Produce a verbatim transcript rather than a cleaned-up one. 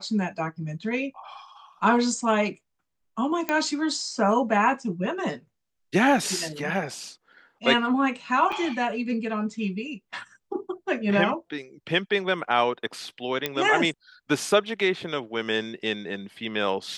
watching that documentary, I was just like, oh my gosh, you were so bad to women. Yes, you know? Yes. And like, I'm like, how did that even get on T V? You know, pimping, pimping them out, exploiting them. Yes. I mean, the subjugation of women in, in female